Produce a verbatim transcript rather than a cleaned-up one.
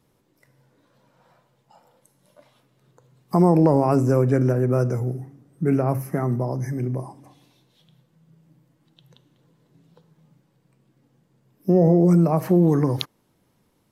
أمر الله عز وجل عباده بالعفو عن بعضهم البعض، وهو العفو الغفور.